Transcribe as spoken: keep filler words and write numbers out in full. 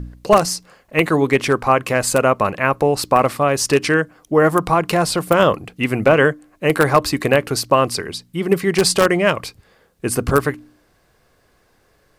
Plus, Anchor will get your podcast set up on Apple, Spotify, Stitcher, wherever podcasts are found. Even better, Anchor helps you connect with sponsors, even if you're just starting out. It's the perfect